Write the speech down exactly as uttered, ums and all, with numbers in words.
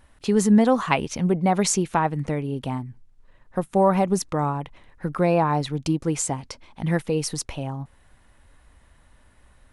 She was a middle height and would never see five and thirty again. Her forehead was broad, her gray eyes were deeply set, and her face was pale.